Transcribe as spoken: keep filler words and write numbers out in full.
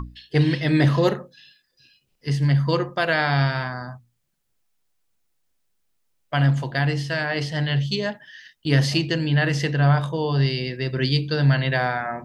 Que es es mejor, es mejor para, para enfocar esa, esa energía y así terminar ese trabajo de, de proyecto de manera